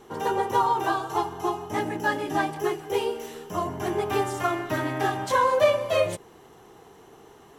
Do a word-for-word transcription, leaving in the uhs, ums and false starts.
The menorah, oh, oh, everybody light with me. Open the gifts from Hanukkah, jolly.